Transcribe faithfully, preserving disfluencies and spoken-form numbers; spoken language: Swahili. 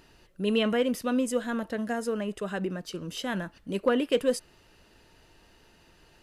Mimi ambaye ni msimamizi wa haya matangazo naitwa Habi Machilumshana. Nikualike tu